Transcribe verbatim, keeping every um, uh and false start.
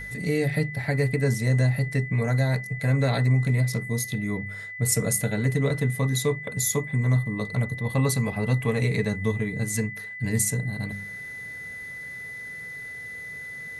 في ايه حتة حاجة كده زيادة، حتة مراجعة، الكلام ده عادي ممكن يحصل في وسط اليوم. بس ابقى استغليت الوقت الفاضي صبح الصبح ان انا اخلص. انا كنت بخلص المحاضرات والاقي ايه ده، الظهر بيأذن، انا لسه انا